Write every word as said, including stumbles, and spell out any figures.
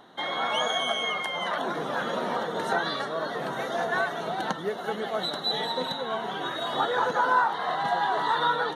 एक कमी पाहिजे.